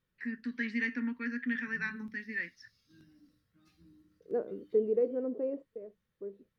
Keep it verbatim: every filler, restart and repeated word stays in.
que tu tens direito a uma coisa que na realidade não tens direito. Não, tem direito, mas não tem acesso. Pois